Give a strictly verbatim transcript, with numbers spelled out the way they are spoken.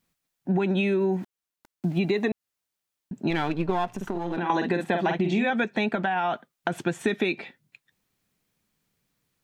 when you you did the, you know, you go off to school and all that good stuff, like, did you ever think about a specific